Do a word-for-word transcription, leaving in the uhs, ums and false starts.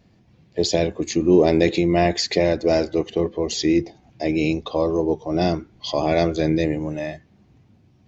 پسر کوچولو اندکی مکث کرد و از دکتر پرسید: اگه این کار رو بکنم خواهرم زنده میمونه؟